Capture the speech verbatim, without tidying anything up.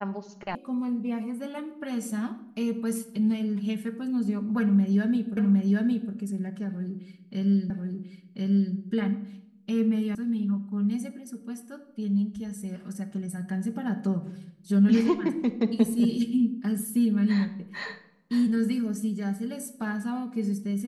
están buscando. Como en viajes de la empresa, eh, pues en el jefe pues nos dio, bueno, me dio a mí, bueno, me dio a mí porque soy la que hago el, el, hago el, el plan, eh, me dio, pues, me dijo, con ese presupuesto tienen que hacer, o sea, que les alcance para todo, yo no les doy más. Y sí, así, imagínate. Y nos dijo, si ya se les pasa o que si ustedes